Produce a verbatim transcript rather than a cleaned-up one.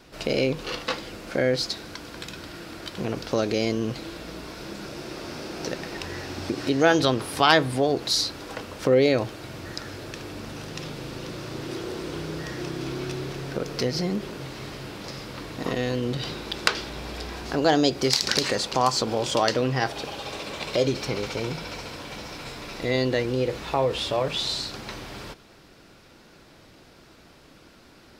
Okay, first I'm gonna plug in the, it runs on five volts for real. Put this in, and I'm gonna make this quick as possible so I don't have to edit anything. And I need a power source.